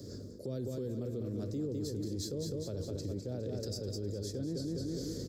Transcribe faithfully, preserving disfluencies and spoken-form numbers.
¿Cuál fue el marco normativo que se utilizó para justificar estas adjudicaciones?